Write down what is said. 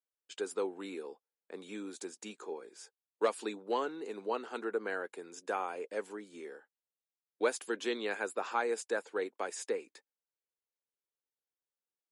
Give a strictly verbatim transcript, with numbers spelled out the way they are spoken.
as though real and used as decoys. Roughly one in one hundred Americans die every year. West Virginia has the highest death rate by state.